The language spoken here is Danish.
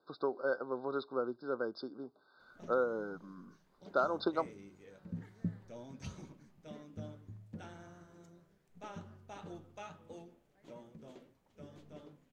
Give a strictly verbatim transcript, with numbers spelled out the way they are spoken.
forstå, at, hvorfor det skulle være vigtigt at være i tv. Øh, der er nogle ting om...